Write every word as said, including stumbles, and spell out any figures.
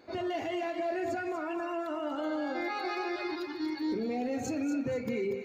दिल है अगर जमाना मेरी जिंदगी